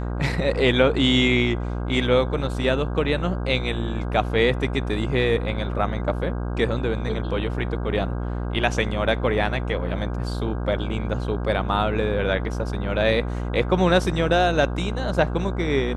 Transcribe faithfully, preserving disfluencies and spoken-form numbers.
Eh, lo- y, y luego conocí a dos coreanos en el café este que te dije, en el Ramen Café, que es donde venden el Ujú. pollo frito coreano. Y la señora coreana, que obviamente es súper linda, súper amable, de verdad que esa señora es, es como una señora latina, o sea, es como que